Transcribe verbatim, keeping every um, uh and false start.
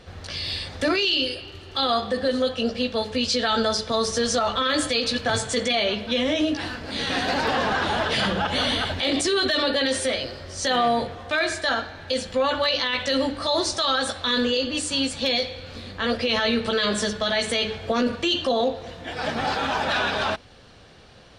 Three of the good-looking people featured on those posters are on stage with us today. Yay! And two of them are gonna sing. So first up is Broadway actor who co-stars on the A B C's hit, I don't care how you pronounce this, but I say Quantico.